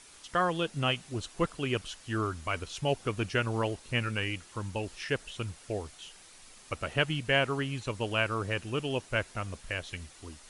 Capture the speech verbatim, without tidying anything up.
Starlit night was quickly obscured by the smoke of the general cannonade from both ships and forts, but the heavy batteries of the latter had little effect on the passing fleet.